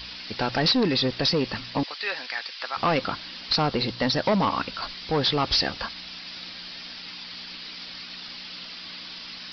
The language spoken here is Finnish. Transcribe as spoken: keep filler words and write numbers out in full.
tai syyllisyyttä siitä, onko työhön käytettävä aika, saati sitten se oma aika, pois lapselta.